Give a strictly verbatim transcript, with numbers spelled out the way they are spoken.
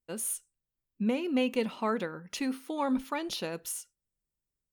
may make it harder to form friendships.